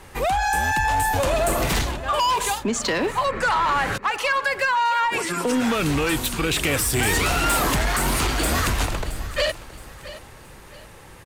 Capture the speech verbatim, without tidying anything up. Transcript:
Oh, Mister? Oh, God! I killed a guy! Uma noite para esquecer.